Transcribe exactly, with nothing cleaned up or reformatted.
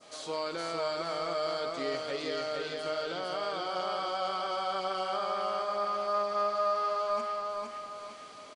الصلاة حي على الفلاح.